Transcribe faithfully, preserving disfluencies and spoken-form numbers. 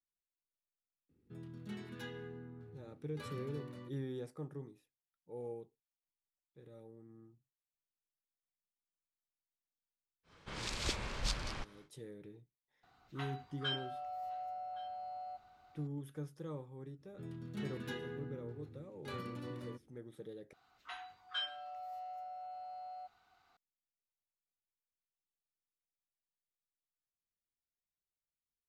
Ah, pero chévere. ¿Y vivías con roomies? ¿O era un... Ah, chévere. Y digamos, ¿tú buscas trabajo ahorita, pero piensas volver a Bogotá o dices, me gustaría ya que...